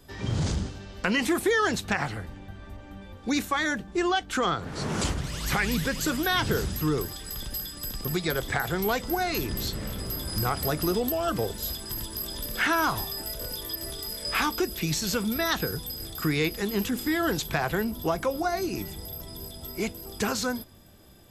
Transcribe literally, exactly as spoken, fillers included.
An interference pattern. We fired electrons, tiny bits of matter through. But we get a pattern like waves, not like little marbles. How? How could pieces of matter create an interference pattern like a wave? It doesn't